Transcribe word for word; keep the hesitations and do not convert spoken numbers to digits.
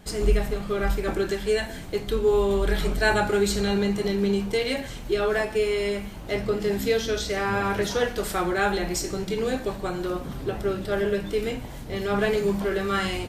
Esa indicación geográfica protegida estuvo registrada provisionalmente en el Ministerio y ahora que el contencioso se ha resuelto favorable a que se continúe, pues cuando los productores lo estimen, eh, no habrá ningún problema en